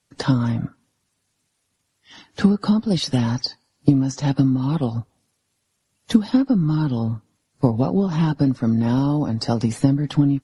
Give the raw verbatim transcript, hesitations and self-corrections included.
time. To accomplish that, you must have a model. To have a model for what will happen from now until December twenty